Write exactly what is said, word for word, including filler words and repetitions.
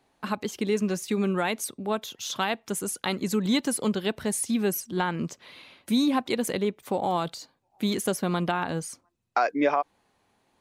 habe ich gelesen, dass Human Rights Watch schreibt, das ist ein isoliertes und repressives Land. Wie habt ihr das erlebt vor Ort? Wie ist das, wenn man da ist? Wir haben